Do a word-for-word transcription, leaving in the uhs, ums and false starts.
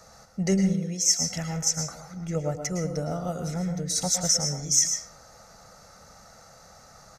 deux mille huit cent quarante-cinq route du Roi Théodore, vingt-deux cent soixante-dix.